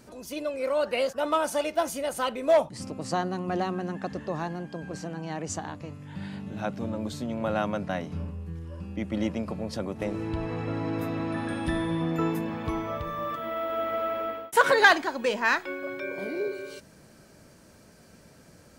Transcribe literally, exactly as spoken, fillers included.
kung sinong Herodes ng mga salitang sinasabi mo. Gusto ko sanang malaman ang katotohanan tungkol sa nangyari sa akin. Lahat po ng gusto niyong malaman, Tay, pipilitin ko pong sagutin. Saan ka galing kagabi, ha?